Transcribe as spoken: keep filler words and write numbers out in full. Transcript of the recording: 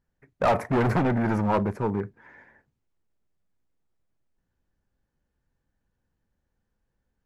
Artık geri dönebiliriz muhabbeti oluyor.